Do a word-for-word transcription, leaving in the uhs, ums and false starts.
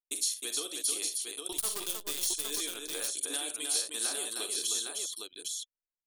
ve D O D iki bu tavırların değiştirmeleri yönünde ikna etmek için neler yapılabilir?